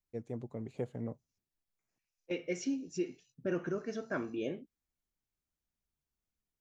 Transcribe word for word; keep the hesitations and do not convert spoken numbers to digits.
el tiempo con mi jefe, ¿no? Eh, eh, sí, sí, pero creo que eso también